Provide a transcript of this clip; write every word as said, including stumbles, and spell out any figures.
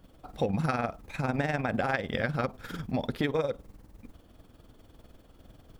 ผมพาพาแม่มาได้อย่างเงี้ยครับหมอคิดว่า